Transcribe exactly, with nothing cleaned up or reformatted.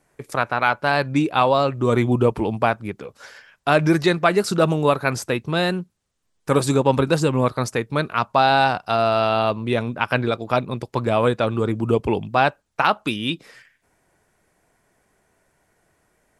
rata-rata di awal dua ribu dua puluh empat gitu. Uh, Dirjen Pajak sudah mengeluarkan statement, terus juga pemerintah sudah mengeluarkan statement apa um, yang akan dilakukan untuk pegawai di tahun dua ribu dua puluh empat. Tapi